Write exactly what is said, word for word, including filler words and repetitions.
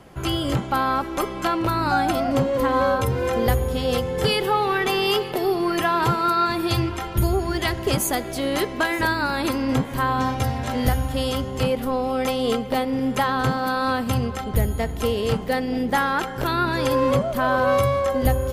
पाप कमाइन था लखे किरोणे पूराहिन पूर के सच बनाइन था लखे किरोणे गंदाहिन गंद के गंदा खाइन था।